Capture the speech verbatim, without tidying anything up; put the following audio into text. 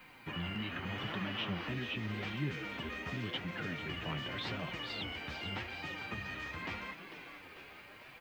with the unique multidimensional energy milieu in which we currently find ourselves.